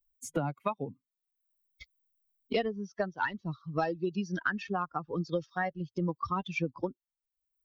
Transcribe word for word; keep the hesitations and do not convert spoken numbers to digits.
Stark, warum? Ja, das ist ganz einfach, weil wir diesen Anschlag auf unsere freiheitlich-demokratische Grund